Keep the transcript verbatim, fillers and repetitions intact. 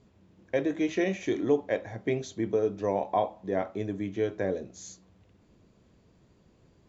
Education should look at helping people draw out their individual talents.